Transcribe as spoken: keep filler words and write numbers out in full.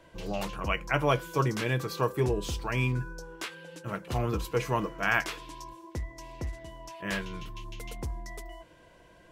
a long time. Like after like thirty minutes, I start feeling a little strain in my palms, especially around the back. And